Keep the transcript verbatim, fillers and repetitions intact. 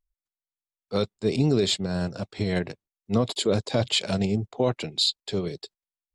But the Englishman appeared not to attach any importance to it.